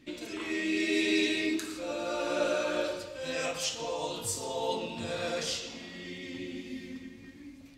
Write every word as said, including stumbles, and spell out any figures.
Trinkfeld, Herbst, Stolz, Sonne,